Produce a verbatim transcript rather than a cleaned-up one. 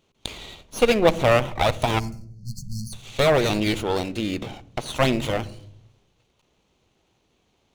Sitting with her, I found very unusual indeed, a stranger.